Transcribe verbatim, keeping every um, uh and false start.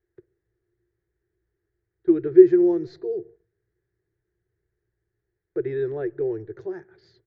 to a Division One school. But he didn't like going to class.